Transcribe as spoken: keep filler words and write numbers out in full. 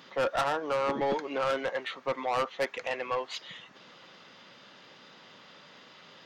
There are normal, non-anthropomorphic animals.